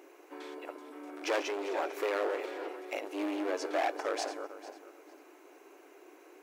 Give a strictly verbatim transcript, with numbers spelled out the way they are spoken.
you know, judging you unfairly and view you as a bad person.